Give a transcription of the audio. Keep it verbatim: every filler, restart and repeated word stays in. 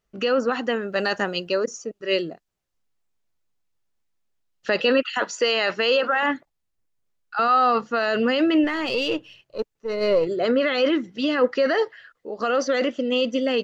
اتجوز واحدة من بناتها، ما اتجوز سندريلا. فكانت حبساها فهي بقى. اه فالمهم انها ايه، ات... الامير عرف بيها وكده، وخلاص، وعرف ان هي دي اللي